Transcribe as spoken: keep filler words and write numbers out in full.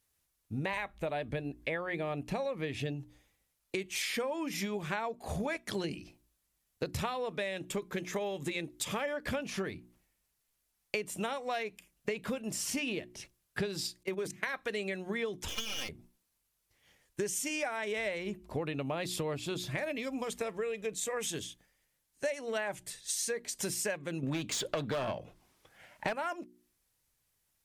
map that I've been airing on television, it shows you how quickly the Taliban took control of the entire country. It's not like they couldn't see it because it was happening in real time. The C I A, according to my sources, Hannon, you must have really good sources. They left six to seven weeks ago. And I'm